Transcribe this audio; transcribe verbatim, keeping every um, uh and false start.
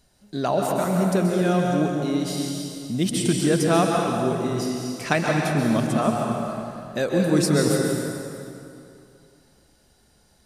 Laufgang hinter mir, wo ich nicht studiert habe, wo ich kein Abitur gemacht habe äh, und wo ich sogar